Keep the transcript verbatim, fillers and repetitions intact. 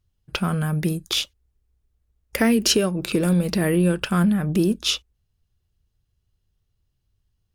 ton abic. Ka ityeko kilomita aryo ton abic,